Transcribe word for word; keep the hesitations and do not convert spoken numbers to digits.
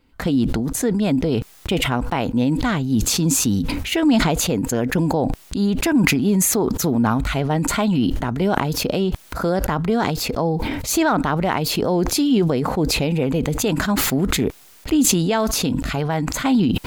可以独自面对这场百年大疫侵袭。声明还谴责中共以政治因素阻挠台湾参与 W H A 和 W H O， 希望 W H O 基于维护全人类的健康福祉，立即邀请台湾参与